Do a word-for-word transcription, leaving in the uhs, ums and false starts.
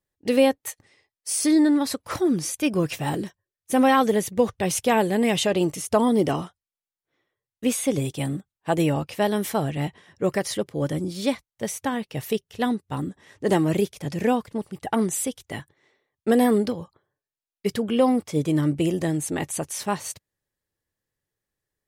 Du vet, synen var så konstig igår kväll. Sen var jag alldeles borta i skallen när jag körde in till stan idag. Visserligen hade jag kvällen före råkat slå på den jättestarka ficklampan när den var riktad rakt mot mitt ansikte. Men ändå, det tog lång tid innan bilden som etsats fast.